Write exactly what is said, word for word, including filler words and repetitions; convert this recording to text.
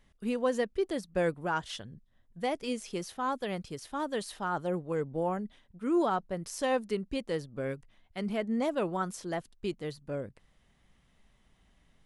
He was a Petersburg Russian. That is, his father and his father's father were born, grew up and served in Petersburg, and had never once left Petersburg.